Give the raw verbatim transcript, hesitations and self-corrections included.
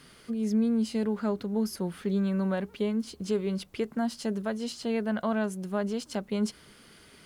Zmieni się ruch autobusów linii numer pięć, dziewięć, piętnaście, dwadzieścia jeden oraz dwadzieścia pięć